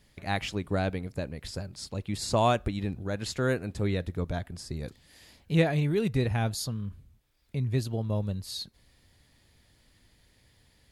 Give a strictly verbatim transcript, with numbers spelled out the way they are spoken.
actually grabbing, if that makes sense. Like you saw it, but you didn't register it until you had to go back and see it. Yeah, he really did have some invisible moments.